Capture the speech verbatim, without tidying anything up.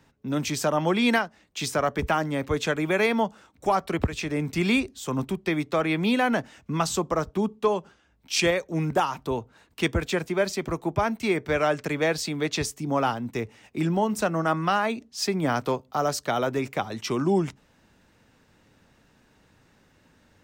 Non ci sarà Molina, ci sarà Petagna e poi ci arriveremo. Quattro i precedenti lì, sono tutte vittorie Milan, ma soprattutto c'è un dato che per certi versi è preoccupante e per altri versi invece è stimolante. Il Monza non ha mai segnato alla Scala del calcio. L'ultimo